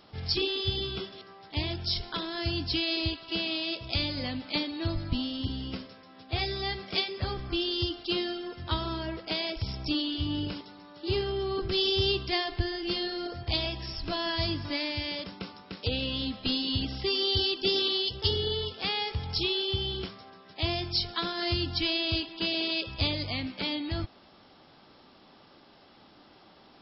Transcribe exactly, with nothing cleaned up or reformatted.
G H I J K L M N O P L M N O P Q R S T U V W X Y Z A B C D E F G H I J K L M N O P